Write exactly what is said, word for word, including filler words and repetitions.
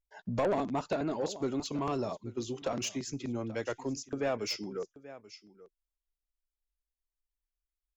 Bauer machte eine Ausbildung zum Maler und besuchte anschließend die Nürnberger Kunstgewerbeschule.